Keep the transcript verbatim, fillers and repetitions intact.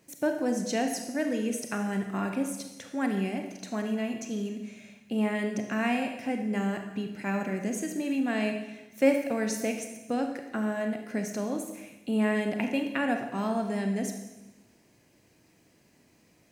This book was just released on August twentieth, twenty nineteen, and I could not be prouder. This is maybe my fifth or sixth book on crystals, and I think out of all of them, this